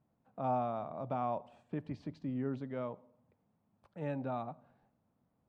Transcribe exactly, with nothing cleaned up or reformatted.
uh, about fifty, sixty years ago. And uh,